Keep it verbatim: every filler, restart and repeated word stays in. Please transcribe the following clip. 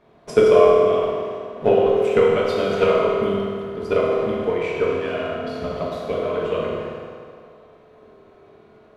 se zákona o všeobecné zdravotní, zdravotní pojišťovně, jsme tam shledali řadu